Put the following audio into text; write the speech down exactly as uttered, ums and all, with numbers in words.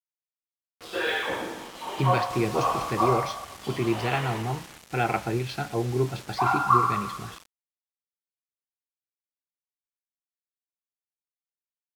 Investigadors posteriors utilitzaren el nom per a referir-se a un grup específic d'organismes.